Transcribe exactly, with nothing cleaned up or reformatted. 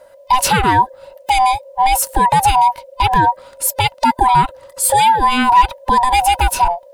এছাড়াও তিনি miss photogenic এবং স্পেকটাকুলার সুইমওয়্যারের পদবি জিতেছেন।